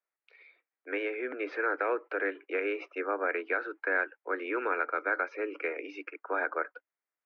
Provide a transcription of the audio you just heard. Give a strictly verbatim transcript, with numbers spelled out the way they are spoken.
Meie hümni sõnade autoril ja Eesti Vabariigi asutajal oli Jumalaga väga selge ja isiklik vahekord.